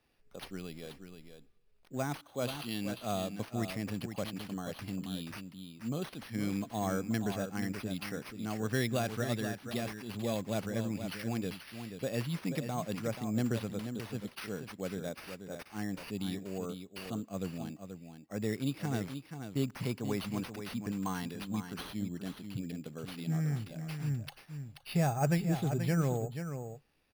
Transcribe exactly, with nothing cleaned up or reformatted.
That's really good, really good. Last question, Last question uh, before uh, we transition into questions from our attendees, attendees, most of whom are members at Iron City Church. Now, we're very glad for other guests as well, glad for everyone who's joined us. But as you think about addressing members of a specific church, whether that's, that's Iron City or some other one, are there any kind of big takeaways you want us to keep in mind as we pursue Redemptive Kingdom diversity in our context? Yeah, I think this is a general...